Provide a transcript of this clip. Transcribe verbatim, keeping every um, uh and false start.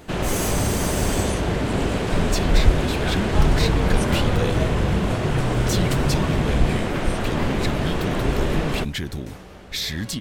教室里学生都是不堪疲惫，基础教育领域并让一对多的公平制度实际